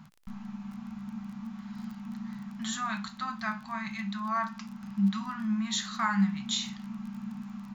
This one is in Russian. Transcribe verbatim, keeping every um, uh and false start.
джой кто такой эдуард дурмишханович